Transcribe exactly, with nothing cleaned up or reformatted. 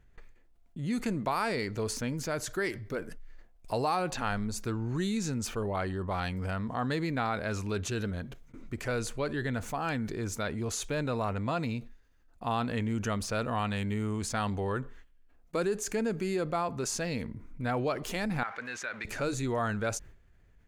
You can buy those things. That's great. But a lot of times the reasons for why you're buying them are maybe not as legitimate, because what you're going to find is that you'll spend a lot of money on a new drum set or on a new soundboard, but it's going to be about the same. Now, what can happen is that because you are investing